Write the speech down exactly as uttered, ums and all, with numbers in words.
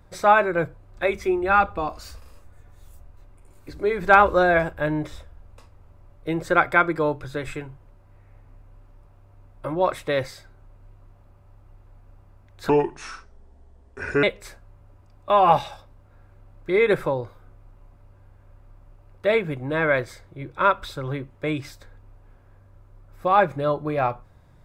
side of the eighteen yard box. He's moved out there and into that Gabigol position. And watch this. Touch. Hit. Oh, beautiful. David Neres, you absolute beast. five nil we are